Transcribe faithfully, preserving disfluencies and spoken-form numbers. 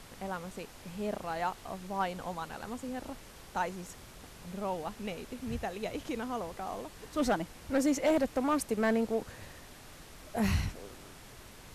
elämäsi herra ja vain oman elämäsi herra. Tai siis rouva, neiti, mitä liian ikinä haluakaan olla. Susani? No siis ehdottomasti mä niinku... Äh,